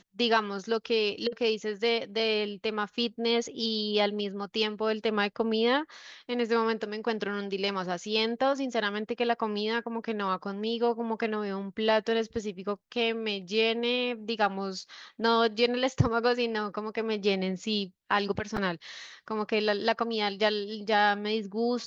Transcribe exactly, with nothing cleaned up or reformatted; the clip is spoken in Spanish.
digamos, lo que, lo que dices de, del tema fitness y al mismo tiempo el tema de comida, en este momento me encuentro en un dilema. O sea, siento sinceramente que la comida como que no va conmigo, como que no veo un plato en específico que me llene, digamos, no llene el estómago, sino como que me llene en sí algo personal. Como que la, la comida ya, ya me disgusta